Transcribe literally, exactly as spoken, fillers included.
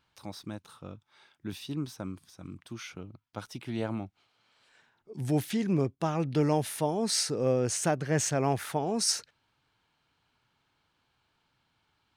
transmettre euh, le film, ça me, ça me touche euh, particulièrement. Vos films parlent de l'enfance, euh, s'adressent à l'enfance.